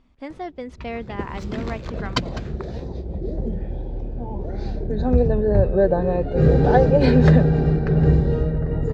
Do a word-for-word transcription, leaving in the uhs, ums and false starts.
Since I've been spared that, I've no right to grumble. 유산균 냄새 왜 나냐 했더니 딸기 냄새.